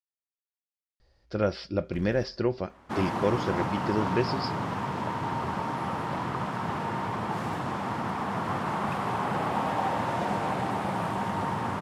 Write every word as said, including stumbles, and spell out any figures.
Tras la primera estrofa, el coro se repite dos veces.